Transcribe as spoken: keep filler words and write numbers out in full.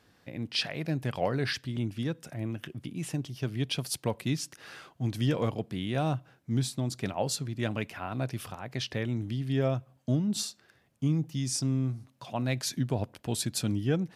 entscheidende Rolle spielen wird, ein wesentlicher Wirtschaftsblock ist. Und wir Europäer müssen uns genauso wie die Amerikaner die Frage stellen, wie wir uns in diesem Connex überhaupt positionieren.